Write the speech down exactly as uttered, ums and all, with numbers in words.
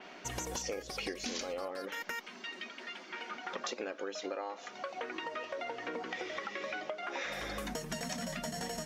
This thing is piercing my arm. I'm taking that bracelet off.